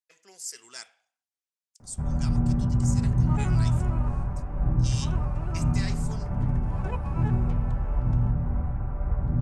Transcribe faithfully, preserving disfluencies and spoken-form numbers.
ejemplo, un celular. Supongamos que tú te quisieras comprar un iPhone y este iPhone